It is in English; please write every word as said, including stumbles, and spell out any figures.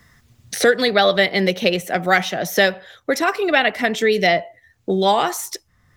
certainly relevant in the case of Russia. So we're talking about a country that lost